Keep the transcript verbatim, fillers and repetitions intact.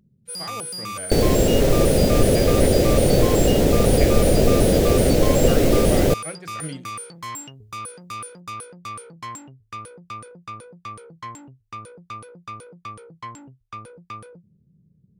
follow from that. I mean,